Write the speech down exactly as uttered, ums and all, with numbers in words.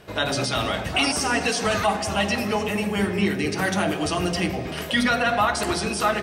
That doesn't sound right. Inside this red box that I didn't go anywhere near the entire time it was on the table. Q's got that box that was inside a